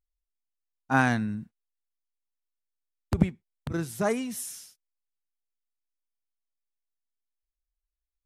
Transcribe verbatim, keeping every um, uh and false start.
And to be precise,